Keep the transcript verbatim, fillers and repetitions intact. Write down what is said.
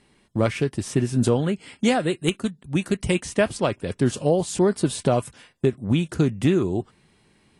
Russia to citizens only? Yeah, they, they could. We could take steps like that. There's all sorts of stuff that we could do.